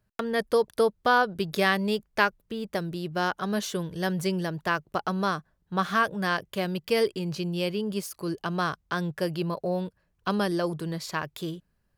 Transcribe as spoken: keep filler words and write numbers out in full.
ꯌꯥꯝꯅ ꯇꯣꯞ ꯇꯣꯞꯄ ꯕꯤꯒ꯭ꯌꯥꯟꯅꯤꯛ ꯇꯥꯛꯄꯤ ꯇꯝꯕꯤꯕ ꯑꯃꯁꯨꯡ ꯂꯝꯖꯤꯡ ꯂꯝꯇꯥꯛꯄ ꯑꯃ, ꯃꯍꯥꯛꯅ ꯀꯦꯃꯤꯀꯦꯜ ꯏꯟꯖꯤꯅꯤꯌꯔꯤꯡꯒꯤ ꯁ꯭ꯀꯨꯜ ꯑꯃ ꯑꯪꯀꯒꯤ ꯃꯑꯣꯡ ꯑꯃ ꯂꯧꯗꯨꯅ ꯁꯥꯈꯤ꯫